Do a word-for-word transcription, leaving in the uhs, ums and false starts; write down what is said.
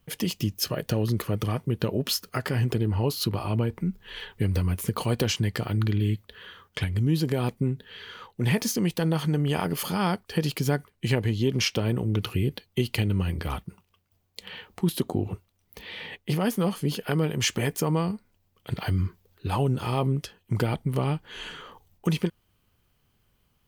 die zweitausend Quadratmeter Obstacker hinter dem Haus zu bearbeiten. Wir haben damals eine Kräuterschnecke angelegt, einen kleinen Gemüsegarten. Und hättest du mich dann nach einem Jahr gefragt, hätte ich gesagt, ich habe hier jeden Stein umgedreht, ich kenne meinen Garten. Pustekuchen. Ich weiß noch, wie ich einmal im Spätsommer an einem lauen Abend im Garten war und ich bin